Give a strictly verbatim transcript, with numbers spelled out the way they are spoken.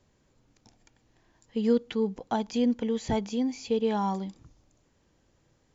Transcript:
ютуб один плюс один сериалы